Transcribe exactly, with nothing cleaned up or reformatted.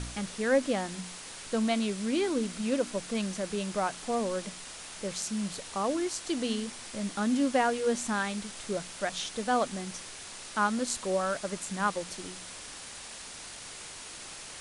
And here again, though many really beautiful things are being brought forward, there seems always to be an undue value assigned to a fresh development on the score of its novelty.